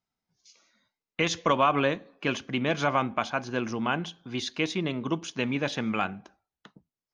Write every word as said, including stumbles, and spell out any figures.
És probable que els primers avantpassats dels humans visquessin en grups de mida semblant.